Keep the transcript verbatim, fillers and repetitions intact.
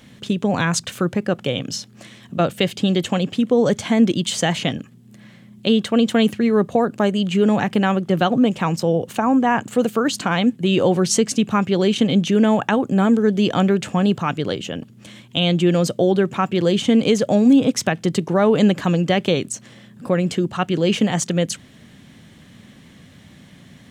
People asked for pickup games. About fifteen to twenty people attend each session. A twenty twenty-three report by the Juneau Economic Development Council found that, for the first time, the over sixty population in Juneau outnumbered the under twenty population. And Juneau's older population is only expected to grow in the coming decades, according to population estimates